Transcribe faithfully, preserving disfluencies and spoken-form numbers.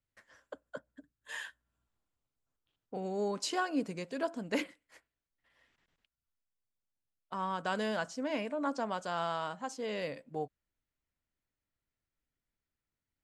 오, 취향이 되게 뚜렷한데? 아, 나는 아침에 일어나자마자 사실 뭐